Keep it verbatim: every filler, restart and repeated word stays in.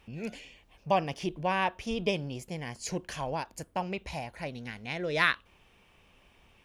บอลนะคิดว่าพี่เดนนิสเนี่ยนะชุดเขาอะจะต้องไม่แพ้ใครในงานแน่เลยอะ